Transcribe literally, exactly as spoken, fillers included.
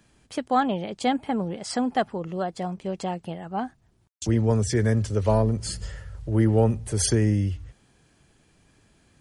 ဖြစ်ပွားနေတဲ့အကြမ်းဖက်မှုတွေအဆုံးသတ်ဖို့လိုအပ်ကြောင်းပြောကြားခဲ့တာပါ။ We want to see an end to the violence. We want to see